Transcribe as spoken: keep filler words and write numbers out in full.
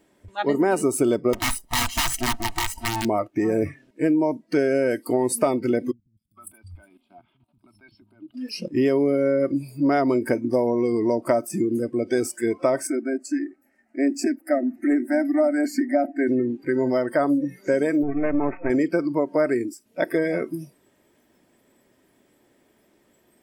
Urmează să le plătesc martie. În mod uh, constant le plătesc aici. Plătesc Eu uh, mai am încă două locații unde plătesc taxe, deci încep cam prin februarie și gata în primăvară, cam terenurile moștenite după părinți. Dacă